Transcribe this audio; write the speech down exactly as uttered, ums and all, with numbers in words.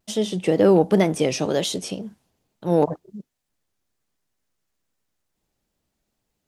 是是绝对我不能接受的事情。我